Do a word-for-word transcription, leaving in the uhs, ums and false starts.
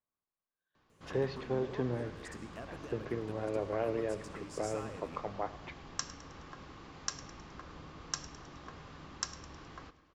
Festival tonight. The people are very preparing for combat.